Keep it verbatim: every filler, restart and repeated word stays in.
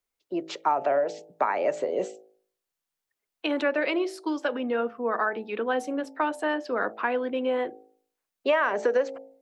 each other's biases. And are there any schools that we know of who are already utilizing this process, who are piloting it? Yeah, so this